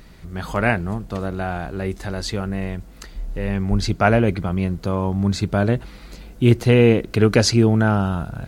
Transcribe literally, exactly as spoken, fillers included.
mejorar, ¿no?, todas las, las instalaciones eh, municipales, los equipamientos municipales. Y este creo que ha sido una